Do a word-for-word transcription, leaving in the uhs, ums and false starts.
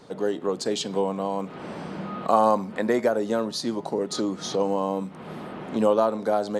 A great rotation going on. Um, and they got a young receiver core, too. So, um, you know, a lot of them guys make